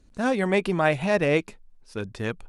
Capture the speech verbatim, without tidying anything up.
"Now you're making my head ache," said Tip.